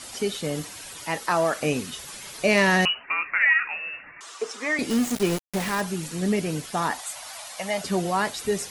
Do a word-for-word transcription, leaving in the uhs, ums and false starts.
competition at our age. And it's very easy to, to have these limiting thoughts and then to watch this